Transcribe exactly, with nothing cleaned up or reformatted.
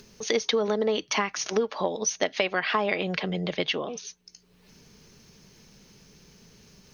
is to eliminate tax loopholes that favor higher income individuals.